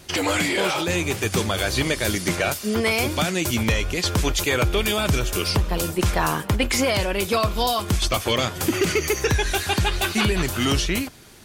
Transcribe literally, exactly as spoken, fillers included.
Και Μαρία. Πώς λέγεται το μαγαζί με καλλυντικά, ναι, που πάνε γυναίκες που τις κερατώνει ο άντρας τους? Τα καλλυντικά. Δεν ξέρω, ρε Γιώργο. Σταφορά. Τι λένε οι πλούσιοι?